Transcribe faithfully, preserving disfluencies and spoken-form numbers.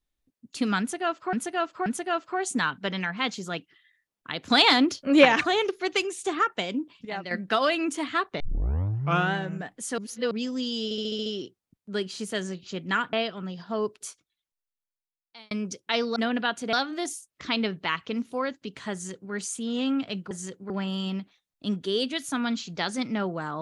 two months ago, of course, ago, of course, ago, of course not. But in her head, she's like, I planned, yeah, I planned for things to happen, yep. and they're going to happen. Um, so, so really, like she says, she had not only hoped. And I love known about today. I love this kind of back and forth because we're seeing Egwene engage with someone she doesn't know well.